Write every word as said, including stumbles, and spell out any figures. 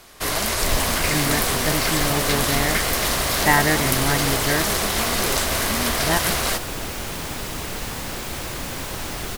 And the rest of seventeen over there, battered and lying in the dirt. That